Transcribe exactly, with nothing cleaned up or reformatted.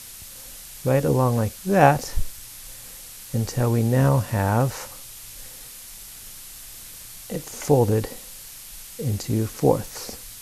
right along like that until we now have it folded into fourths.